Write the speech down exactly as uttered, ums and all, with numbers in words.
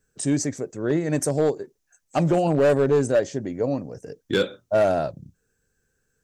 two, six foot three, and it's a whole. I'm going wherever it is that I should be going with it. Yeah. Um,